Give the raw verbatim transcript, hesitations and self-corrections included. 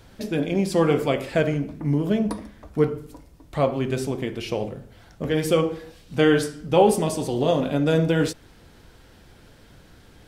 Then any sort of like heavy moving would probably dislocate the shoulder. Okay, so there's those muscles alone, and then there's